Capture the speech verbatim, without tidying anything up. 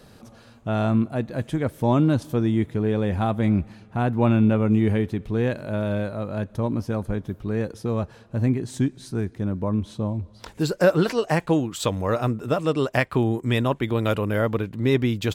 Um, I, I took a fondness for the ukulele, having had one and never knew how to play it. Uh, I, I taught myself how to play it, so I, I think it suits the kind of Burns songs. There's a little echo somewhere, and that little echo may not be going out on air, but it may be just